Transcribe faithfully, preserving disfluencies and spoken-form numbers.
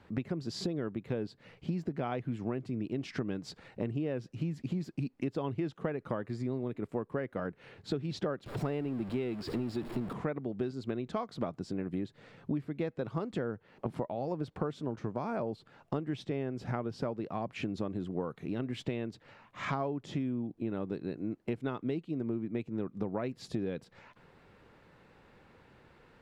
becomes a singer because he's the guy who's renting the instruments, and he has he's he's he, it's on his credit card because he's the only one that can afford a credit card. So he starts planning the gigs, and he's an incredible businessman. He talks about this in interviews. We forget that Hunter, for all of his personal travails, understands how to sell the options on his work. He understands how to, you know, the, if not making the movie, making the, the rights to it.